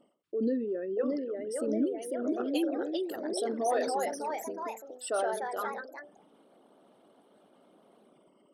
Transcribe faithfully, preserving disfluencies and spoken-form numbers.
Och nu gör jag det med sin egen. Sen har jag så att köra lite annat.